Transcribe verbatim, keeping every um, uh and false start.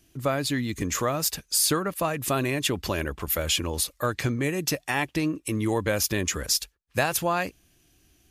advisor you can trust, certified financial planner professionals are committed to acting in your best interest. That's why